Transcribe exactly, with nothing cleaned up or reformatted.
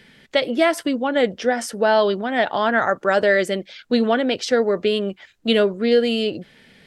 that, yes, we want to dress well. We want to honor our brothers, and we want to make sure we're being, you know, really